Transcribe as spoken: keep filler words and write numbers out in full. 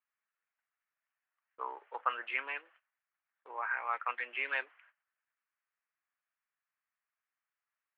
So open the Gmail. So I have an account in Gmail.